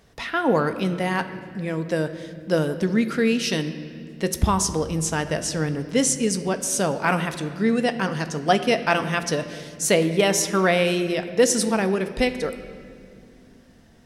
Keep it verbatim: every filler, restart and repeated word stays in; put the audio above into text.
power in that, you know, the the the recreation that's possible inside that surrender. This is what's so. I don't have to agree with it. I don't have to like it. I don't have to say, yes, hooray, this is what I would have picked. Or